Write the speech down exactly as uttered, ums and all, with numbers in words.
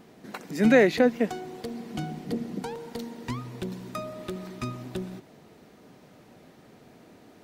जिंदा है शायद क्या?